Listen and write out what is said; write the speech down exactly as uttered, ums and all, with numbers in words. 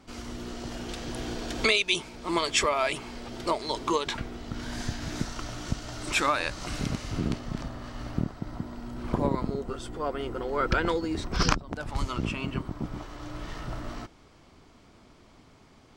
Maybe. I'm gonna try. Don't look good. Try it. Core removers probably ain't gonna work. I know these, I'm definitely gonna change them.